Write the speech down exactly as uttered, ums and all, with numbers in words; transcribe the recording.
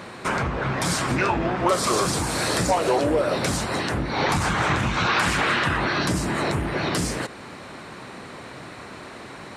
New record. Final round.